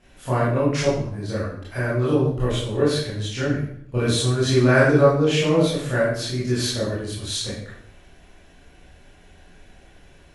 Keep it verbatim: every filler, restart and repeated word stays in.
find no trouble on his errand, and little personal risk in his journey. But as soon as he landed on the shores of France, he discovered his mistake.